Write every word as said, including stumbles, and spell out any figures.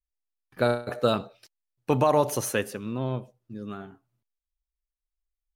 как-то побороться с этим, но не знаю.